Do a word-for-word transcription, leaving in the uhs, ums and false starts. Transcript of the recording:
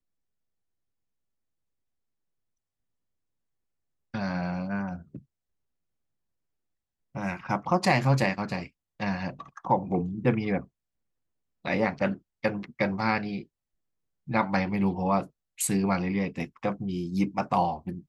อ่าอ่าครับเข้าใจเข้าใจเข้าใจอ่าฮะของผมจะมีแบบหลายอย่างกันกันกันผ้านี่นับไปไม่รู้เพราะว่าซื้อมาเรื่อยๆแต่ก็มีหยิบมาต่อเป็น